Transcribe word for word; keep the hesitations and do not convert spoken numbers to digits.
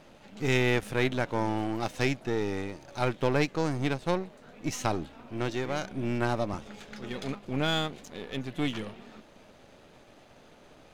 Eh, freírla con aceite alto oleico en girasol y sal, no lleva nada más. Oye, una, una eh, entre tú y yo,